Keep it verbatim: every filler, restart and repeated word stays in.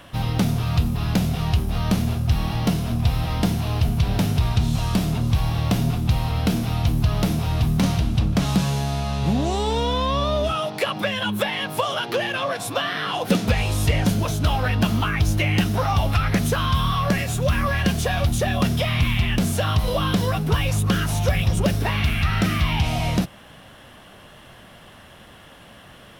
Mouth. The bassist was snoring, the mic stand broke. Our guitarist wearing a tutu again. Someone replace my strings with pain.